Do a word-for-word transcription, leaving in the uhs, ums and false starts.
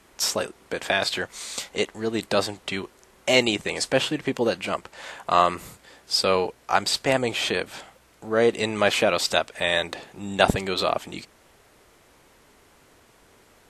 slight bit faster, it really doesn't do anything, especially to people that jump. Um, so I'm spamming Shiv right in my shadow step, and nothing goes off. And you